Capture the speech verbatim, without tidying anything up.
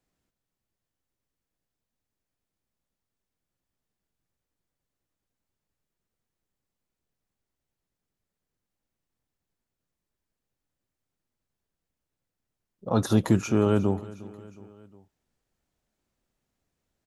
Agriculture et l'eau.